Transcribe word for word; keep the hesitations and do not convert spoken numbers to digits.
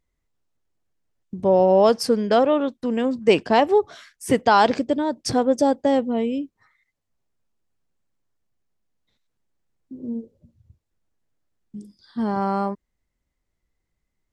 बहुत सुंदर। और तूने उस देखा है वो सितार कितना अच्छा बजाता है भाई। हम्म, हाँ।